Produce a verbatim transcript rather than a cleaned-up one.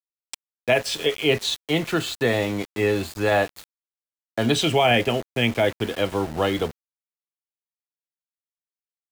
that's it's interesting is that, and this is why I don't think I could ever write a